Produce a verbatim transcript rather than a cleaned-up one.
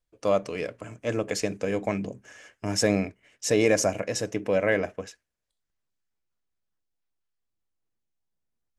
toda tu vida, pues es lo que siento yo cuando nos hacen seguir esas, ese tipo de reglas, pues.